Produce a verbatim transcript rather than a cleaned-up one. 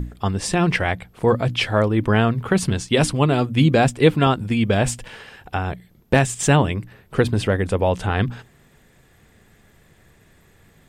on the soundtrack for A Charlie Brown Christmas. Yes, one of the best, if not the best, uh, best-selling Christmas records of all time.